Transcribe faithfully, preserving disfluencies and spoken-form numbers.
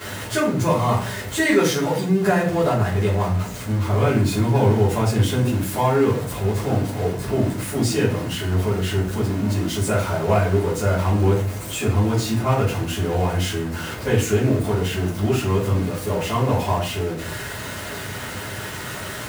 症状啊，这个时候应该拨打哪一个电话呢？嗯，海外旅行后，如果发现身体发热、头痛、呕吐、腹泻等时，或者是不仅仅是在海外，如果在韩国去韩国其他的城市游玩时，被水母或者是毒蛇等的咬伤的话，是